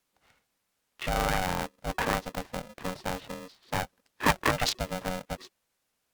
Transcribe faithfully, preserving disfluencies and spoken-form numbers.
during all kinds of different concessions. So I'm, I'm just speaking from